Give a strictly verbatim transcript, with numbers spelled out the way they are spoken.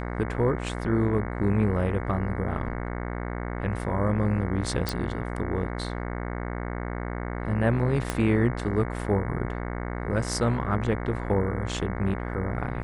The torch threw a gloomy light upon the ground, and far among the recesses of the woods. And Emily feared to look forward, lest some object of horror should meet her eye.